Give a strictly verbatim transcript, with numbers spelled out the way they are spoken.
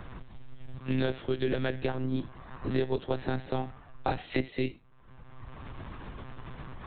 neuf rue de la Malgarnie, zéro trois cinq cents A C C.